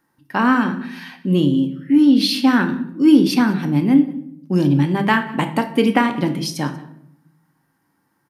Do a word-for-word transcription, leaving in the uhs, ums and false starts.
가, 니, 위샹, 위샹 하면은 우연히 만나다, 맞닥뜨리다 이런 뜻이죠.